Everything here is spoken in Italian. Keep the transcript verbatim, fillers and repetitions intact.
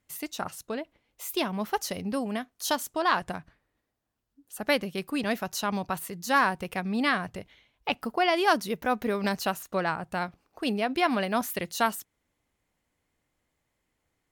queste ciaspole stiamo facendo una ciaspolata. Sapete che qui noi facciamo passeggiate, camminate. Ecco, quella di oggi è proprio una ciaspolata. Quindi abbiamo le nostre ciaspole